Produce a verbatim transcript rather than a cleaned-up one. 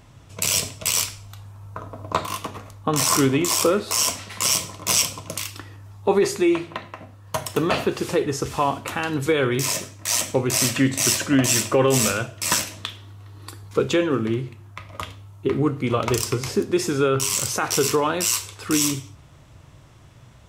Unscrew these first. Obviously, the method to take this apart can vary, obviously due to the screws you've got on there, but generally it would be like this. So this is a, a SATA drive, three